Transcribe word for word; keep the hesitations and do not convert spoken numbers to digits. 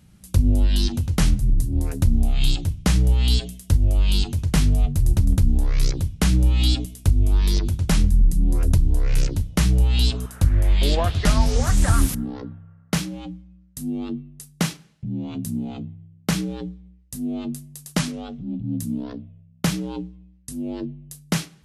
Waka waka.